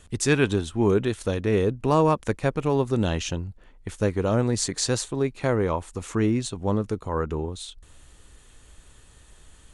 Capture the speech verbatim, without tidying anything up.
Its editors would, if they dared, blow up the capital of the nation if they could only successfully carry off the frieze of one of the corridors.